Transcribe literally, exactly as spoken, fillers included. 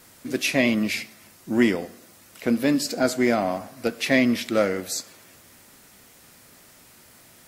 the change real, convinced as we are that changed loaves